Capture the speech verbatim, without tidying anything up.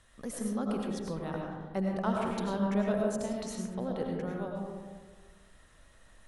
At least some luggage was brought out, and after a time Trevor understood and followed it and drove off.